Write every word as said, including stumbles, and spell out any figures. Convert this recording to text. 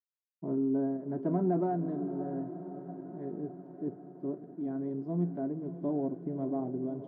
وال- نتمنى بقى إن ال... الت- الت- يعني نظام التعليم يتطور فيما بعد بقى إن